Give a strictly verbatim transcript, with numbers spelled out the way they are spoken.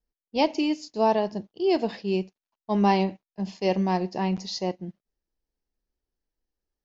Eartiids duorret it in ivichheid om mei in firma útein te setten.